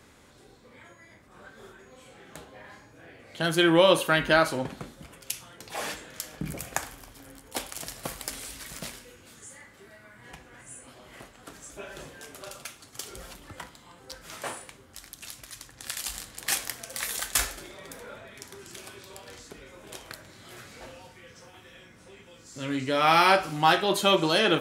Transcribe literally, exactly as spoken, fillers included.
Kansas City Royals, Frank Castle. Then we got Michael Toglia.